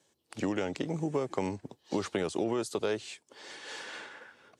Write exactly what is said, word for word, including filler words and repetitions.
Julian Gegenhuber, komme ursprünglich aus Oberösterreich.